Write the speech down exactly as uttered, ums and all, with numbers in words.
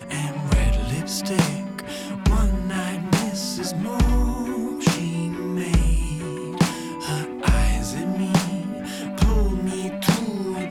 and red lipstick. One night Missus Moe, she made her eyes at me, pulled me to a